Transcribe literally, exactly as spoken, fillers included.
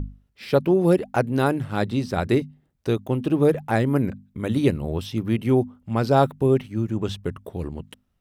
شتۄہُ وُہُر عدنان حاجی زادے تہٕ کنُتٔرہ وُہُر ایمن ملی یَن اوس یہِ ویڈیو مذاق پٲٹھۍ یوٹیوبَس پٮ۪ٹھ کھولمُت۔